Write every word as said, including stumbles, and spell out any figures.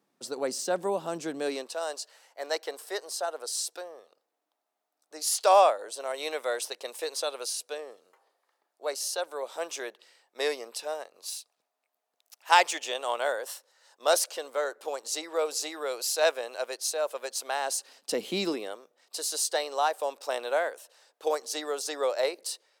that weigh several hundred million tons, and they can fit inside of a spoon. These stars in our universe that can fit inside of a spoon weigh several hundred million tons. Hydrogen on Earth must convert zero point zero zero seven of itself, of its mass, to helium to sustain life on planet Earth. zero point zero zero eight